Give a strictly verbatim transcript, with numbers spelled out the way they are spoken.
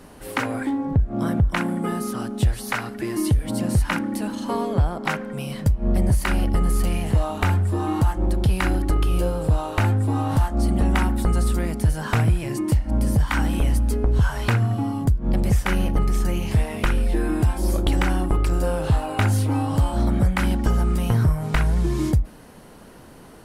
I'm always at your service. You just have to holler at me. And I say, and I say, Tokyo, Tokyo. Sing the raps on the street to the highest, to the highest high. M P three, M P three. Rock your love, rock your love.